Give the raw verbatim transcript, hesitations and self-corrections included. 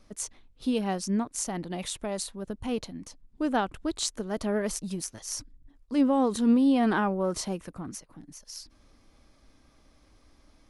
he has not sent an express with a patent, without which the letter is useless. Leave all to me and I will take the consequences.